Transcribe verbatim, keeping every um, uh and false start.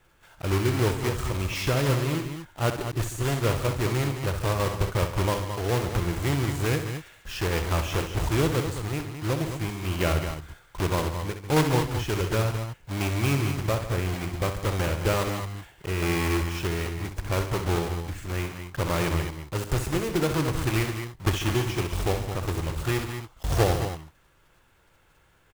עלולים להופיע חמישה ימים עד עשרים ואחת ימים לאחר ההדבקה. כלומר, רון, אתה מבין מזה שהשלפוחיות והתסמינים לא מופיעים מיד. כלומר, מאוד מאוד קשה לדעת ממי נדבקת, אם נדבקת מאדם אה, שנתקלת בו לפני כמה ימים. אז התסמינים בדרך כלל מתחילים בשילוב של חום, ככה זה מתחיל, חום.